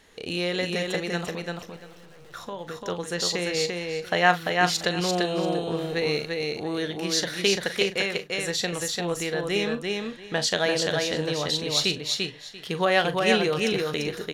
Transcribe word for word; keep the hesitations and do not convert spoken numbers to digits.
ילד, תמיד אנחנו תמיד אנחנו חור בתור זה שחייו השתנו והוא הרגיש הכי את הכאב זה שנוספו עוד ילדים מאשר הילד השני או השלישי, כי הוא היה רגיל להיות יחיד